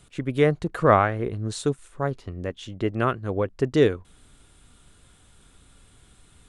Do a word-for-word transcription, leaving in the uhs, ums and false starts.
She began to cry and was so frightened that she did not know what to do.